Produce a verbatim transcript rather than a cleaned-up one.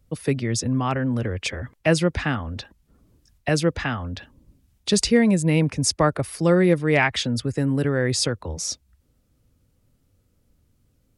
figures in modern literature. Ezra Pound. Ezra Pound. Just hearing his name can spark a flurry of reactions within literary circles.